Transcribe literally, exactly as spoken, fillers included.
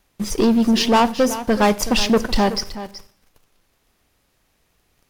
des ewigen Schlafes bereits verschluckt hat.